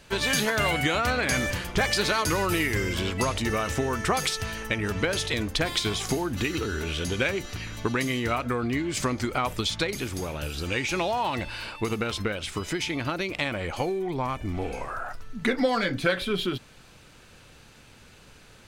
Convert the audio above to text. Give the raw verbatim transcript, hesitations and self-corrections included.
This is Harold Gunn, and Texas Outdoor News is brought to you by Ford Trucks and your best in Texas Ford dealers. And today, we're bringing you outdoor news from throughout the state as well as the nation, along with the best bets for fishing, hunting, and a whole lot more. Good morning, Texas.